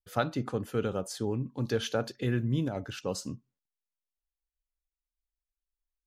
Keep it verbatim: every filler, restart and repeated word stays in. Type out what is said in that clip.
Fanti-Konföderation und der Stadt Elmina geschlossen.